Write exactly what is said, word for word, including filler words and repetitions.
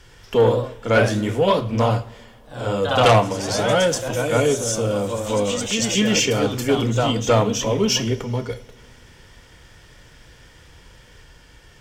то ради него одна э, дама из рая спускается в чистилище, а две другие дамы повыше ей помогают.